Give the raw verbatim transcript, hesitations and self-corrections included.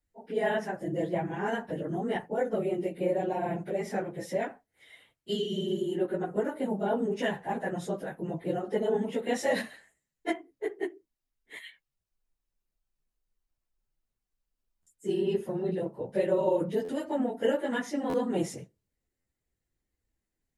copias, atender llamadas, pero no me acuerdo bien de qué era la empresa, lo que sea. Y lo que me acuerdo es que jugábamos mucho las cartas nosotras, como que no teníamos mucho que hacer. Sí, fue muy loco, pero yo estuve como creo que máximo dos meses.